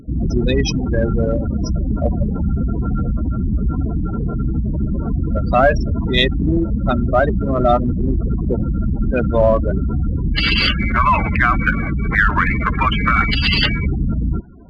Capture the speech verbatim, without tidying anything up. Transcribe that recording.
Isolation wäre. Das heißt, die E P U kann beide Klimaanlagen gut versorgen. Hello, Captain. We are ready for pushback.